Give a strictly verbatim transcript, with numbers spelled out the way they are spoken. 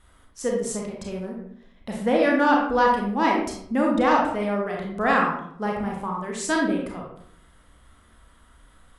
said the second tailor. "If they are not black and white, no doubt they are red and brown, like my father's Sunday coat."